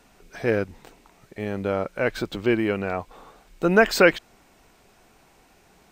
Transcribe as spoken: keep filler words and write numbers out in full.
ahead and uh, exit the video now. The next section